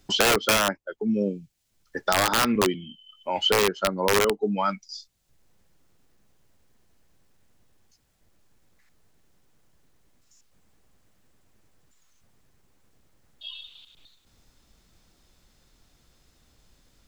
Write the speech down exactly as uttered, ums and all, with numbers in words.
sé, o sea, está como, está bajando y no sé, o sea, no lo veo como antes.